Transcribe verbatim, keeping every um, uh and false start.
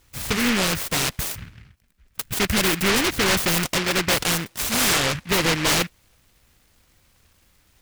three more steps. So Teddy, do you want to fill us in a little bit on how you were led